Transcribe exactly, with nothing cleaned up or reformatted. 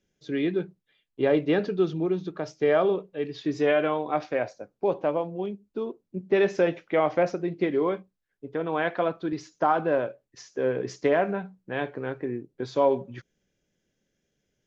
construído, e aí dentro dos muros do castelo eles fizeram a festa. Pô, tava muito interessante, porque é uma festa do interior, então não é aquela turistada externa, né, que, né, aquele pessoal de